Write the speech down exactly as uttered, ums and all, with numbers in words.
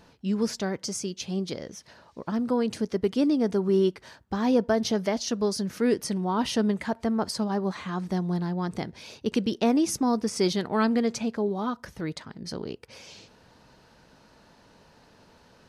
you will start to see changes. Or I'm going to, at the beginning of the week, buy a bunch of vegetables and fruits and wash them and cut them up so I will have them when I want them. It could be any small decision, or I'm going to take a walk three times a week.